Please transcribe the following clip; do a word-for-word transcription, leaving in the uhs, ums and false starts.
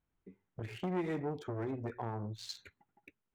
Will he be able to read the arms?